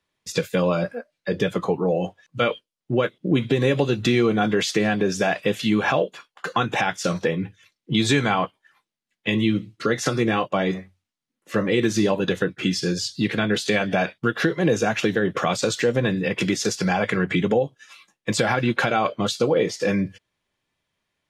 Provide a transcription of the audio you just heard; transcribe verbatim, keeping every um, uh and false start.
to fill a, a difficult role. But what we've been able to do and understand is that if you help unpack something, you zoom out and you break something out by from A to Z, all the different pieces, you can understand that recruitment is actually very process driven and it can be systematic and repeatable. And so how do you cut out most of the waste? And